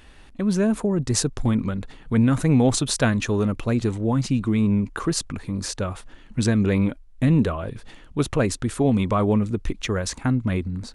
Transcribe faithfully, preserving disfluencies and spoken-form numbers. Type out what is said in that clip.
It was therefore a disappointment when nothing more substantial than a plate of whitey-green, crisp-looking stuff, resembling endive, was placed before me by one of the picturesque handmaidens.